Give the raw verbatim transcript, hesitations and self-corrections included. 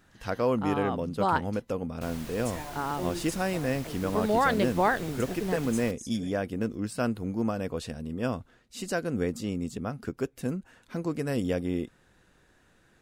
다가올 미래를 uh, 먼저 but, 경험했다고 말하는데요. Um, 어, 시사인의 김영하 기자는 그렇기 때문에 이 이야기는 울산 동구만의 것이 아니며 시작은 외지인이지만 그 끝은 한국인의 이야기